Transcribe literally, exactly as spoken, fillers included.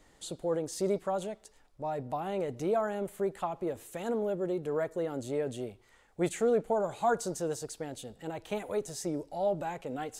supporting C D Projekt by buying a D R M-free copy of Phantom Liberty directly on G O G. We've truly poured our hearts into this expansion, and I can't wait to see you all back in Night City.